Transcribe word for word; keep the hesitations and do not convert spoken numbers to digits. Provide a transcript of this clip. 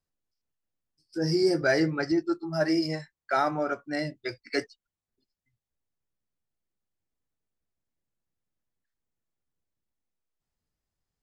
सही है भाई, मजे तो तुम्हारे ही हैं, काम और अपने व्यक्तिगत।